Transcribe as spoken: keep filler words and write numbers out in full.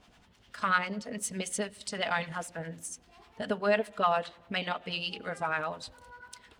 kind and submissive to their own husbands, that the word of God may not be reviled.